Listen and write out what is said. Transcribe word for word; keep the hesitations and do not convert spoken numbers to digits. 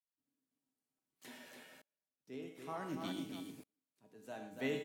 Dale Carnegie hat in seinem Welt